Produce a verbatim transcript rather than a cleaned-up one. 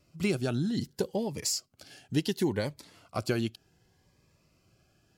blev jag lite avis. Vilket gjorde att jag gick